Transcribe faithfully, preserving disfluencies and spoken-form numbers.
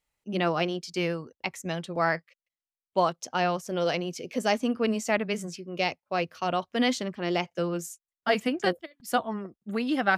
you know, I need to do X amount of work. But I also know that I need to, because I think when you start a business, you can get quite caught up in it and kind of let those. I think that there's something we have